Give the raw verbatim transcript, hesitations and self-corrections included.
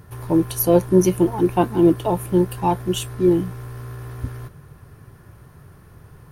kommt, sollten Sie von Anfang an mit offenen Karten spielen.